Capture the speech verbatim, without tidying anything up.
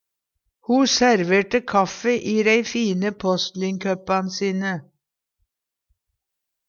Hun serverte kaffe i dei fine porselenkoppane sine.